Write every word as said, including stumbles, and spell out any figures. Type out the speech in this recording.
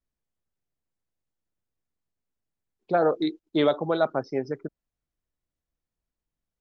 Claro, y, y va como en la paciencia que